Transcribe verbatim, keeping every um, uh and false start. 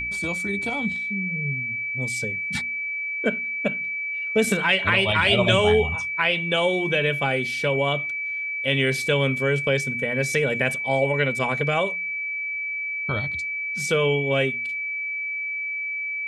feel free to come. We'll see. Listen, I I, I, like, I, I know like I know that if I show up and you're still in first place in fantasy, like that's all we're gonna talk about. Correct. So like